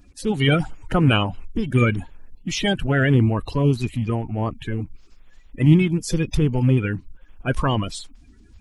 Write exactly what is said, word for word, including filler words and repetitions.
Sylvia, come now, be good. You shan't wear any more clothes if you don't want to. And you needn't sit at table neither, I promise.